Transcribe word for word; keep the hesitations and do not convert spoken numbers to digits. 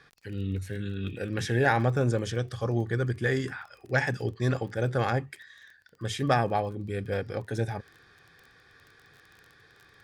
في ال في ال المشاريع عامةً زي مشاريع التخرُّج وكده، بتلاقي ح واحد أو اتنين أو تلاتة معاك ماشيين بع بع ب ب بعكازات حرفيًا.